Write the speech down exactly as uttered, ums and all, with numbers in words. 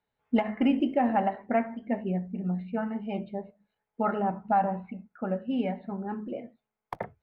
Las críticas a las prácticas y afirmaciones hechas por la parapsicología son amplias.